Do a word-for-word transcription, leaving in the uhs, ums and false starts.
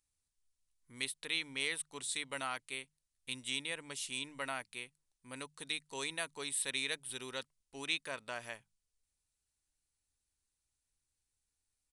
ਮਿਸਤਰੀ ਮੇਜ਼ ਕੁਰਸੀ ਬਣਾ ਕੇ, ਇੰਜੀਨੀਅਰ ਮਸ਼ੀਨ ਬਣਾ ਕੇ ਮਨੁੱਖ ਦੀ ਕੋਈ ਨਾ ਕੋਈ ਸਰੀਰਕ ਜ਼ਰੂਰਤ ਪੂਰੀ ਕਰਦਾ ਹੈ.